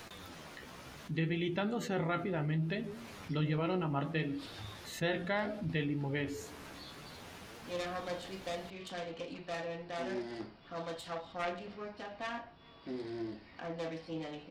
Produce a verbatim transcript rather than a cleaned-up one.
Debilitándose rápidamente, lo llevaron a Martel, cerca de Limoges. You know how much we've been through trying to get you better and better? Mm-hmm. How much, how hard you've worked at that? Mm-hmm. I've never seen anything.